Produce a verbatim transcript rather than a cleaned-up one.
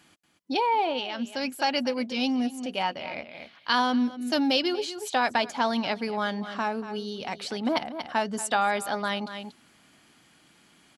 Yay! I'm Yay, so I'm so excited that we're excited that we're doing this doing this together. together. Um, Um, so so maybe we maybe should we should start by start by telling telling everyone everyone how how we we actually actually met, met, how the how the stars stars aligned aligned